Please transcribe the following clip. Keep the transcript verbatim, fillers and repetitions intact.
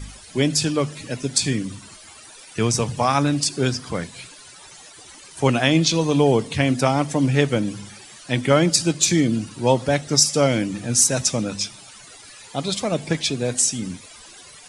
went to look at the tomb, there was a violent earthquake. For an angel of the Lord came down from heaven, and going to the tomb, rolled back the stone and sat on it. I'm just trying to picture that scene.